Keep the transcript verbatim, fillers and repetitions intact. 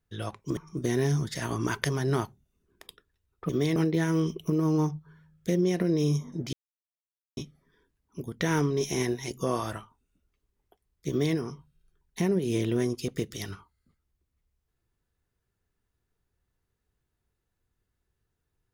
lok bene ocako make manok. Meno dyang onongo pe mito ni gutam ni en egoro. Pi meno en oye lweny ki pipino.